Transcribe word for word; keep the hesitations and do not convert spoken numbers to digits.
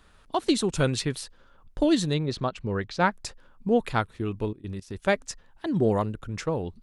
Of these alternatives, poisoning is much more exact, more calculable in its effect, and more under control.